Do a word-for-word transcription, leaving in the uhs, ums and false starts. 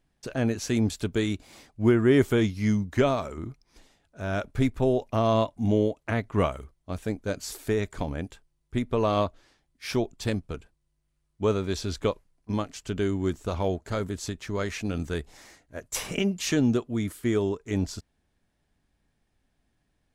and it seems to be wherever you go, uh, people are more aggro. I think that's fair comment. People are short-tempered. Whether this has got much to do with the whole COVID situation and the uh, tension that we feel in society.